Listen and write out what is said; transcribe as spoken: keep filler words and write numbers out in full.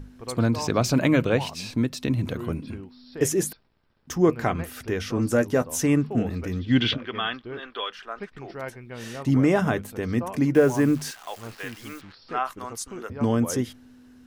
Und Sebastian Engelbrecht mit den Hintergründen. Es ist Kulturkampf, der schon seit Jahrzehnten in den jüdischen Gemeinden in Deutschland tobt. Die Mehrheit der Mitglieder sind, auch in Berlin, nach neunzehnhundertneunzig